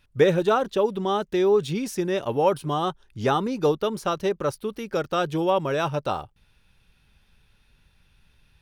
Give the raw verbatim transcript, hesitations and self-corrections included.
બે હજાર ચૌદમાં, તેઓ ઝી સિને એવોર્ડ્સમાં યામી ગૌતમ સાથે પ્રસ્તુતિ કરતા જોવા મળ્યા હતા.